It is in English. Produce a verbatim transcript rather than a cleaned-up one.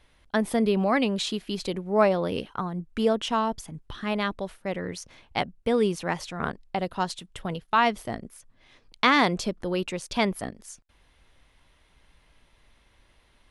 On Sunday morning, she feasted royally on veal chops and pineapple fritters at Billy's restaurant at a cost of twenty-five cents, and tipped the waitress ten cents.